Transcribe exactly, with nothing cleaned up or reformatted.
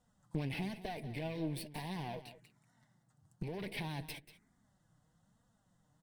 When Hathach goes out, Mordecai t-